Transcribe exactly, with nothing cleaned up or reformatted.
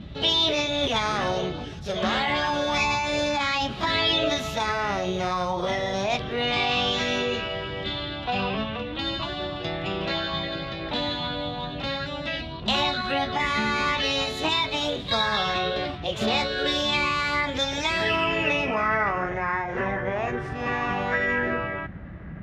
beating down. Tomorrow will I find the sun, or will it rain? Everybody's having fun, except me, I'm the lonely one. I live in shame.